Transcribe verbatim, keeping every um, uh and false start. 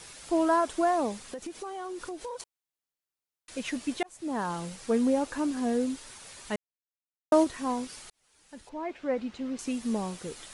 fall out well. That is my uncle. What? It should be just now, when we are come home, and in the old house, and quite ready to receive Margaret.